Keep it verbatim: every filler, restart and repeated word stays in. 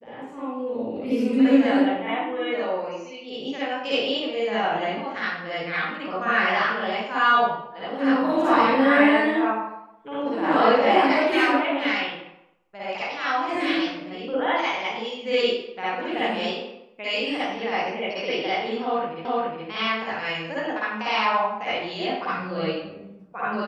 Đã xong rồi. Bây giờ gần hai mươi rồi, suy nghĩ cho nó kỹ, bây giờ lấy một thằng về ngắm thì có mài nó ăn được hay không? Lấy một thằng không giỏi mài được hay không? Ôi giời ơi, về cãi nhau hết ngày, về cãi nhau hết ngày, mấy bữa lại là ly dị. Và quyết là cái cái hình như là cái cái tỷ lệ ly hôn ở Việt hôn ở Việt Nam dạo này rất là tăng cao, tại vì á mọi người mọi người